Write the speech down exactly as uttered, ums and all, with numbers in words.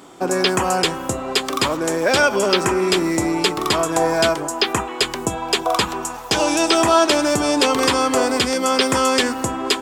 Anybody, all they ever see, all they ever. So you're the one that I'm in, I'm in, I'm in, I'm in, I'm in.